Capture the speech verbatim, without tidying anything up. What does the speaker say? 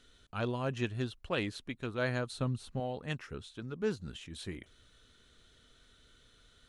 I lodge at his place because I have some small interest in the business, you see."